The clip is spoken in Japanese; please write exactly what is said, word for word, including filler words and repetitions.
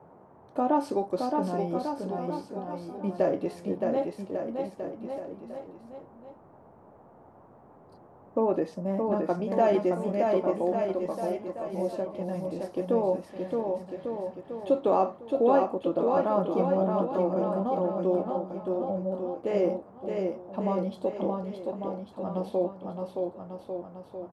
からすごく少ないみたいですけどね。そうですね。なんか見たいですねとか思うとか申し訳ないんですけど、ちょっとあ怖いことだから疑問の方がいいかなと思って、たまに人と話そう話そう話そう話そう。